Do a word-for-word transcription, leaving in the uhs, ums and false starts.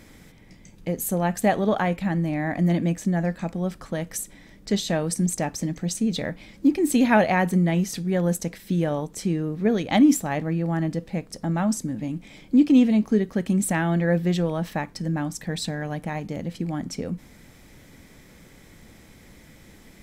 It selects that little icon there, and then it makes another couple of clicks to show some steps in a procedure. You can see how it adds a nice realistic feel to really any slide where you want to depict a mouse moving. And you can even include a clicking sound or a visual effect to the mouse cursor like I did if you want to.